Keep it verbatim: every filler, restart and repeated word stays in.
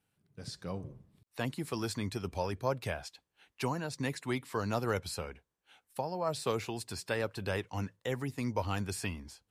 Let's go. Thank you for listening to the Poly Podcast. Join us next week for another episode. Follow our socials to stay up to date on everything behind the scenes.